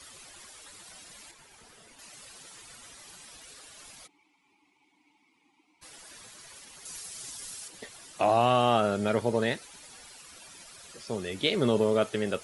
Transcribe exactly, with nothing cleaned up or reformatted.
あー、なるほどね。そうね、ゲームの動画って面だと